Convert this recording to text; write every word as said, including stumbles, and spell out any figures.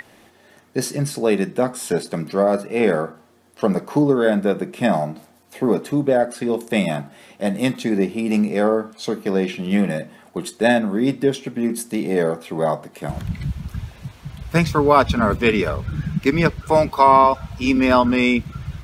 This insulated duct system draws air from the cooler end of the kiln through a tube axial fan and into the heating air circulation unit, which then redistributes the air throughout the kiln. Thanks for watching our video. Give me a phone call, email me,